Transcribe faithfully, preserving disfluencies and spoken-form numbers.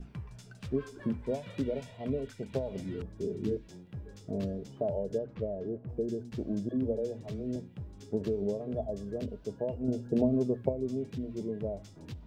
یک پیشرفتی برای همه اتفاق بیفته، یک سعادت و یک خیر سعودی برای همه بزرگواران و عزیزان اتفاق میفته. ما این رو به فال نیک میگیریم و